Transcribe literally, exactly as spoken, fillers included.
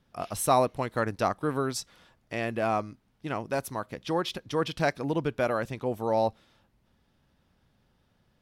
a, a solid point guard in Doc Rivers. And, um, you know, that's Marquette. George, Georgia Tech, a little bit better, I think, overall.